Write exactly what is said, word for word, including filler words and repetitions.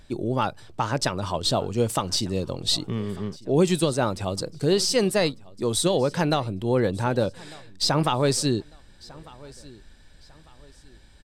无法把它讲得好笑，我就会放弃这些东西。嗯嗯，我会去做这样的调整。可是现在有时候我会看到很多人他的想法会是，想法会是。